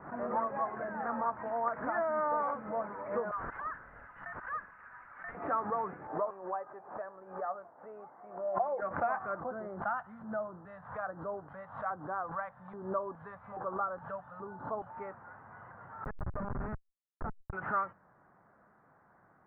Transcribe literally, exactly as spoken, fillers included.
Rolling, rolling, wife his family, y'all have seen, she won't oh, be a fucker dream. You know this, gotta go, bitch, I got racks, you know this, smoke a lot of dope and lose focus. In the trunk.